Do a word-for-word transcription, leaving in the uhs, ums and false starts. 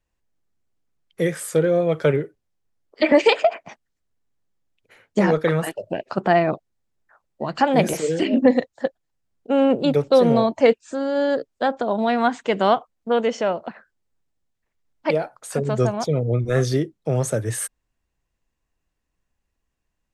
え、それはわかる。じそれゃあ、答え、わかりますか？答えを。わかんないえ、です。それ、うん、一どっちトンのも、鉄だと思いますけど、どうでしょう。はい、いや、それカツオ様。どっちも同じ重さです。